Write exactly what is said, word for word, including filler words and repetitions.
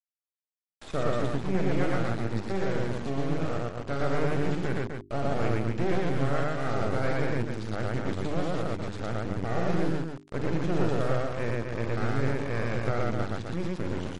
Og det betyder så, at mange af børnene har